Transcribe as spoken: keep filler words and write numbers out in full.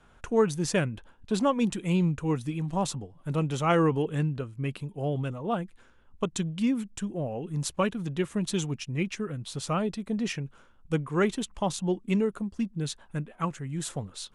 towards this end does not mean to aim towards the impossible and undesirable end of making all men alike, but to give to all, in spite of the differences which nature and society condition, the greatest possible inner completeness and outer usefulness.